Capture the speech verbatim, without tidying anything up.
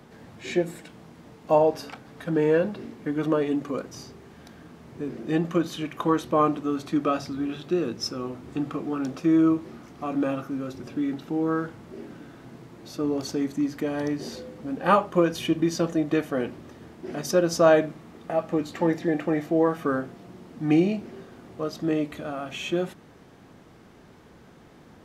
Shift Alt Command. Here goes my inputs. The inputs should correspond to those two buses we just did. So input one and two automatically goes to three and four. So we'll save these guys. And outputs should be something different. I set aside outputs twenty-three and twenty-four for me. Let's make uh, shift